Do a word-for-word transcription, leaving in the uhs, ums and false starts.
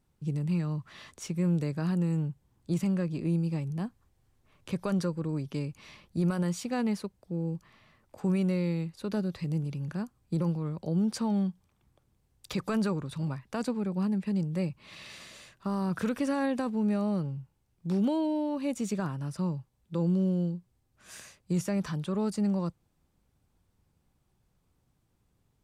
이기는 해요. 지금 내가 하는 이 생각이 의미가 있나? 객관적으로 이게 이만한 시간을 쏟고 고민을 쏟아도 되는 일인가? 이런 걸 엄청 객관적으로 정말 따져보려고 하는 편인데 아 그렇게 살다 보면 무모해지지가 않아서 너무 일상이 단조로워지는 것 같아요.